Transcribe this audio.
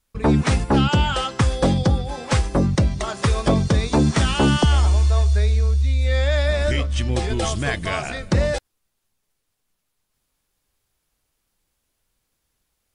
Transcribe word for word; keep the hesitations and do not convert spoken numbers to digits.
Ritmo dos Mega.